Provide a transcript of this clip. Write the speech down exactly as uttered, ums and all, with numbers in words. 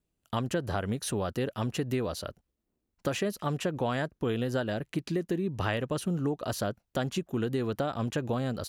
आमच्या धार्मीक सुवातेर आमचे देव आसात. तशेंच आमच्या गोंयांत पळयलें जाल्यार कितले तरी भायरपासून लोक आसात तांची कुलदेवता आमच्या गोंयांत आसता.